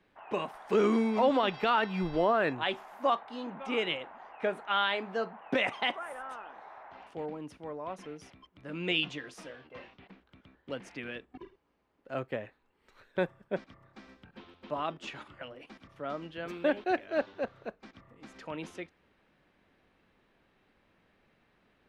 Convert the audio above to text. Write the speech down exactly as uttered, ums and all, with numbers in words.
buffoon. Oh my god, you won. I fucking did it, because I'm the best. Right on. Four wins, four losses. The major circuit. Let's do it. Okay. Bob Charlie from Jamaica. He's twenty-six.